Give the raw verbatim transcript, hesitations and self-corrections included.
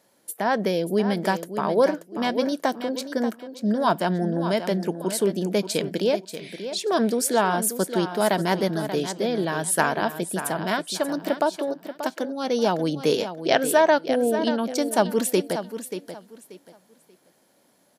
de Women Got Power mi-a venit atunci când nu aveam un nume pentru cursul din decembrie și m-am dus la sfătuitoarea mea de nădejde, la Zara, fetița mea, și am întrebat-o dacă nu are ea o idee. Iar Zara, cu inocența vârstei pe